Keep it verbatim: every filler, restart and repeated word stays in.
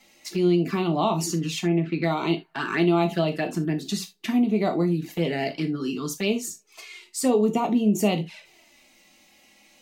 feeling kind of lost and just trying to figure out, I, I know I feel like that sometimes, just trying to figure out where you fit at in the legal space. So with that being said,